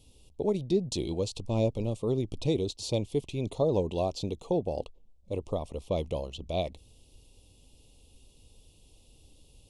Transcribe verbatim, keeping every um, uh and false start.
But what he did do was to buy up enough early potatoes to send fifteen carload lots into Cobalt at a profit of five dollars a bag.